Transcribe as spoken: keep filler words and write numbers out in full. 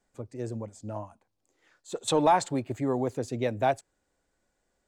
conflict is and what it's not. So, so last week, if you were with us again, that's